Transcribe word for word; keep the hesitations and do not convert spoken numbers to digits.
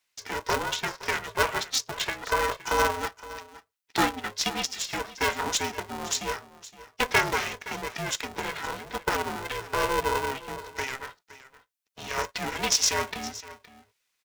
Tratamos de hacer barras de instrucción para cada toiminut sivistystyötä ja useita vuosia. Ja tällä hetkellä työskentelen hallintopalveluiden valvonnan johtajana. Ja työni sisältyy